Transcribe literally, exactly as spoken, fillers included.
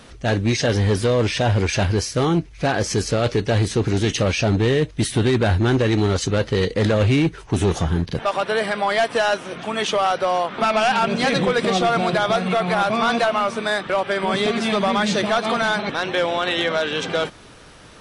در بیش از هزار شهر و شهرستان رأس ساعت ده صبح روز چهارشنبه بیست و دوم بهمن در این مناسبت الهی حضور خواهند داشت. به خاطر حمایت از خون شهدا و برای امنیت کل کشورمون دعوت می‌کنم که حتما در مراسم راهپیمایی بیست و دو بهمن شرکت کنند. من به عنوان یک ورزشکار